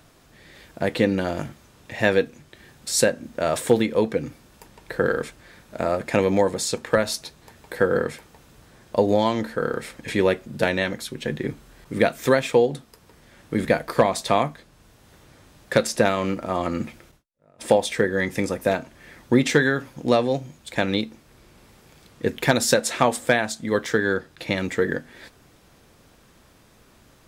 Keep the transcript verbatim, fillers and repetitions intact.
I can uh, have it set uh, fully open curve, uh, kind of a more of a suppressed curve, a long curve, if you like dynamics, which I do. We've got threshold, we've got crosstalk, cuts down on false triggering, things like that. Retrigger level, it's kind of neat. It kind of sets how fast your trigger can trigger.